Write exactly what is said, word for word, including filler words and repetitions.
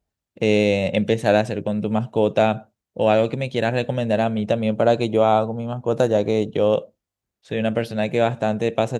eh, empezar a hacer con tu mascota o algo que me quieras recomendar a mí también para que yo haga con mi mascota, ya que yo soy una persona que bastante pasa